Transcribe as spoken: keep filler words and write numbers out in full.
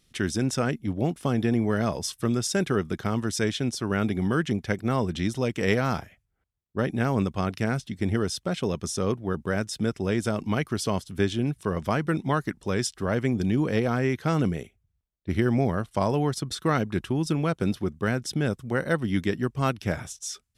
Features insight you won't find anywhere else from the center of the conversation surrounding emerging technologies like A I. Right now in the podcast, you can hear a special episode where Brad Smith lays out Microsoft's vision for a vibrant marketplace driving the new A I economy. To hear more, follow or subscribe to Tools and Weapons with Brad Smith wherever you get your podcasts.